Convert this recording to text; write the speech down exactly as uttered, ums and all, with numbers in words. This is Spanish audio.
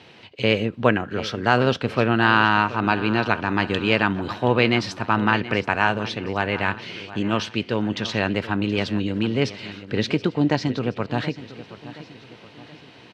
Eh, bueno, los soldados que fueron a, a Malvinas, la gran mayoría eran muy jóvenes, estaban mal preparados, el lugar era inhóspito, muchos eran de familias muy humildes, pero es que tú cuentas en tu reportaje